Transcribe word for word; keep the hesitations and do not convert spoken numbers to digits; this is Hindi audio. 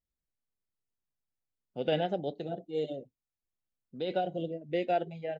होता है ना ऐसा बहुत सी बार कि बेकार खुल गया, बेकार में यार